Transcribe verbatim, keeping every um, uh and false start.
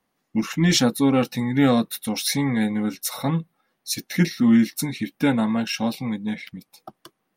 Өрхний шазуураар тэнгэрийн од зурсхийн анивалзах нь сэтгэл уйлзан хэвтээ намайг шоолон инех мэт.